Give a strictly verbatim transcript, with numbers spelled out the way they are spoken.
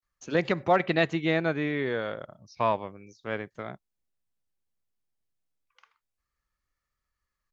بس لينكن بارك انها تيجي هنا دي صعبة بالنسبة لي. تمام.